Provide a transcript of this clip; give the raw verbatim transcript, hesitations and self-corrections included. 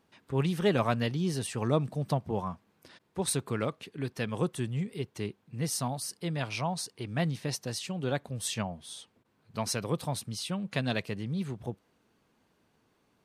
pour livrer leur analyse sur l'homme contemporain. Pour ce colloque, le thème retenu était « Naissance, émergence et manifestation de la conscience ». Dans cette retransmission, Canal Académie vous propose